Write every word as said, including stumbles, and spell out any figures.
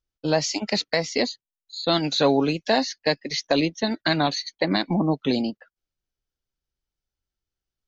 Les cinc espècies són zeolites que cristal·litzen en el sistema monoclínic.